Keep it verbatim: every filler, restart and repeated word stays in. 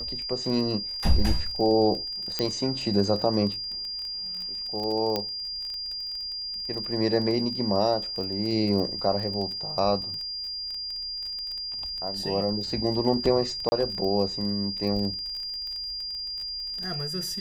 que, tipo assim, ele ficou sem sentido, exatamente. Ele ficou... Porque no primeiro é meio enigmático ali, um cara revoltado. Agora Sim. no segundo não tem uma história boa, assim, não tem um... Ah, mas assim,